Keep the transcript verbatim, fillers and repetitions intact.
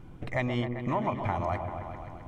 any normal panel, like